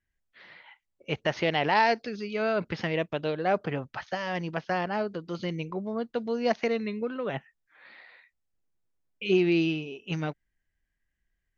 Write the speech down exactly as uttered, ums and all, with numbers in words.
Estaciona el auto, y yo, empiezo a mirar para todos lados, pero pasaban y pasaban autos, entonces en ningún momento podía hacer en ningún lugar. Y, vi- y me